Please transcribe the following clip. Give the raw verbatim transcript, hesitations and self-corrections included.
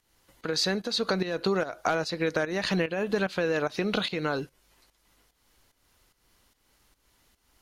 Presenta su candidatura a la Secretaría General de la Federación Regional.